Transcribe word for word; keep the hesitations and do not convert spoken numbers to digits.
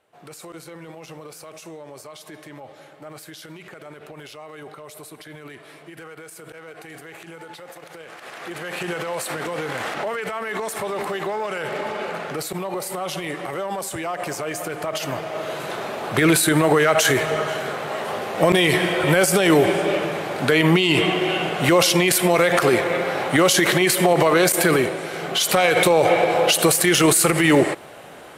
da svoju zemlju možemo da sačuvamo, zaštitimo, da nas više nikada ne ponižavaju kao što su činili i devedeset devete i dve hiljade četvrte i dve hiljade osme godine. Ovi dame i gospodo koji govore da su mnogo snažniji, a veoma su jaki, zaista je tačno. Bili su i mnogo jači. Oni ne znaju da im mi još nismo rekli, još ih nismo obavestili šta je to što stiže u Srbiju.